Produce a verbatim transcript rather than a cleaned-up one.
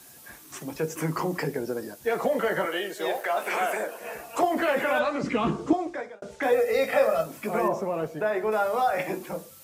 間違ってた。今回からじゃないや。いや、今回からでいいですよ。いいですか？すいません。今回から何ですか？今回から使える英会話なんですけど、はい、素晴らしい。だいごだんは、えーっと、